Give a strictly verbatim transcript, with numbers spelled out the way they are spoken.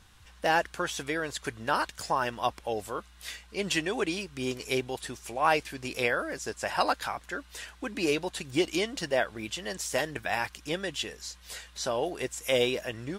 that Perseverance could not climb up over. Ingenuity, being able to fly through the air as it's a helicopter, would be able to get into that region and send back images. So it's a, a new